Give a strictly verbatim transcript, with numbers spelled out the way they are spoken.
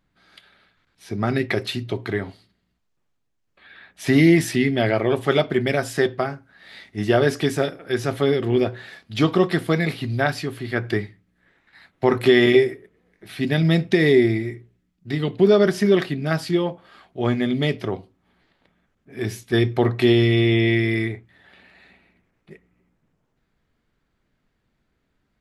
Semana y cachito, creo. Sí, sí, me agarró, fue la primera cepa y ya ves que esa, esa fue ruda. Yo creo que fue en el gimnasio, fíjate, porque finalmente, digo, pudo haber sido el gimnasio o en el metro, este, porque